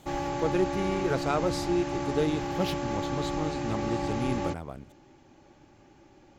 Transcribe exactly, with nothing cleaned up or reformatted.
قۄدرٔتی رساوس سۭتۍ ابتدٲئی خۄشٕک موسمس منٛز نمنہِ زمیٖن بناوان۔